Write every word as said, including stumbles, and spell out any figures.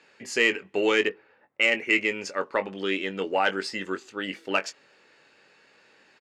I'd say that Boyd and Higgins are probably in the wide receiver three flex